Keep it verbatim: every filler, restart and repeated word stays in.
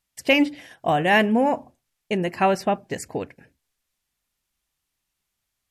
exchange, or learn more in the CowSwap Discord.